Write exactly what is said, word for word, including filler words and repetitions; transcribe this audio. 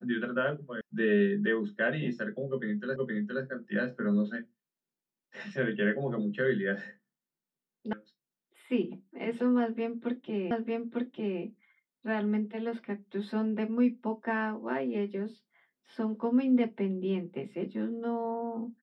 Yo trataba como de, de buscar y estar como que pendiente de las, pendiente de las cantidades, pero no sé, se requiere como que mucha habilidad. Sí, eso más bien porque, más bien porque realmente los cactus son de muy poca agua y ellos son como independientes. Ellos no,